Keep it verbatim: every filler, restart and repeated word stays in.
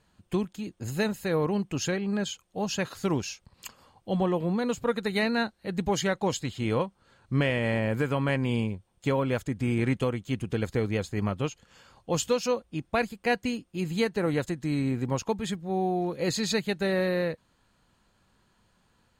Τούρκοι δεν θεωρούν τους Έλληνες ως εχθρούς. Ομολογουμένως πρόκειται για ένα εντυπωσιακό στοιχείο, με δεδομένη και όλη αυτή τη ρητορική του τελευταίου διαστήματος. Ωστόσο υπάρχει κάτι ιδιαίτερο για αυτή τη δημοσκόπηση που εσείς έχετε